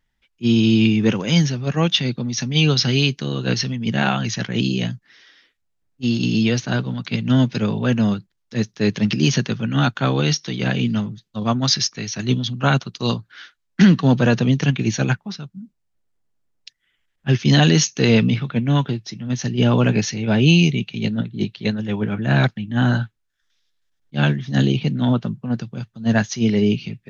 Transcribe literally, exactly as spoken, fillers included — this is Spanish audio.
Y vergüenza, pues, Roche, con mis amigos ahí, todo, que a veces me miraban y se reían. Y yo estaba como que, no, pero bueno, este, tranquilízate, pues no, acabo esto ya y nos, nos vamos, este, salimos un rato, todo, como para también tranquilizar las cosas, ¿no? Al final, este, me dijo que no, que si no me salía ahora que se iba a ir y que ya no, y que ya no le vuelvo a hablar ni nada. Ya al final le dije, no, tampoco no te puedes poner así, le dije,